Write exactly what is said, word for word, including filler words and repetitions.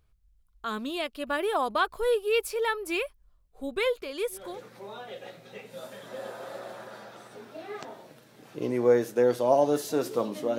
আমি একেবারে অবাক হয়ে গিয়েছিলাম যে Hubble telescope Anyways, there's all the systems right